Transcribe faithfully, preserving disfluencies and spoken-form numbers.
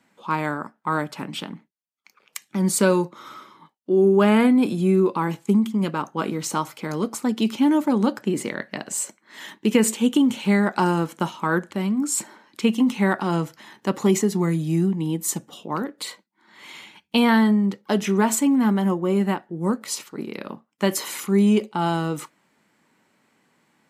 require our attention. And so when you are thinking about what your self-care looks like, you can't overlook these areas, because taking care of the hard things, taking care of the places where you need support, and addressing them in a way that works for you, that's free of